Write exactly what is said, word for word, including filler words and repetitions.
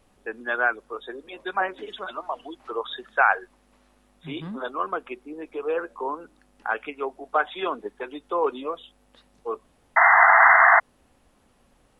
terminarán los procedimientos. Además, es una norma muy procesal, ¿sí? Uh-huh. Una norma que tiene que ver con aquella ocupación de territorios por